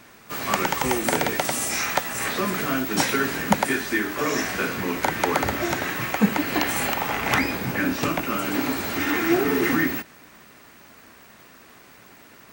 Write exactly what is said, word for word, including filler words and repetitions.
On a cold day, sometimes in surfing, it's the approach that's most important. And sometimes the retreat.